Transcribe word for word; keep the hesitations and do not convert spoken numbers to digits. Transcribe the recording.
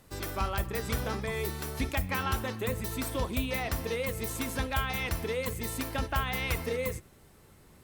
Se falar é treze também, fica calado é treze, se sorrir é treze, se zangar é treze, se cantar é treze.